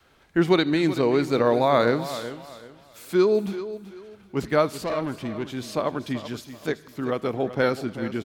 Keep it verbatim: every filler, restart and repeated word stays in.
Here's what it means, though, is that our lives, filled with God's sovereignty, which His sovereignty is just thick throughout that whole passage we just